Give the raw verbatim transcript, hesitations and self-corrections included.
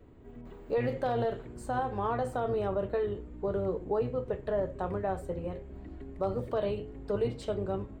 எழுத்தாளர் ச மாடசாமி அவர்கள் ஒரு ஓய்வு பெற்ற தமிழாசிரியர். வகுப்பறை, தொழிற்சங்கம்,